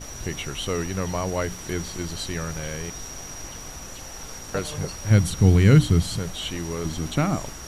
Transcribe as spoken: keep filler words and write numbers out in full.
picture. So, you know, my wife is, is a C R N A. Has had scoliosis since she was a child.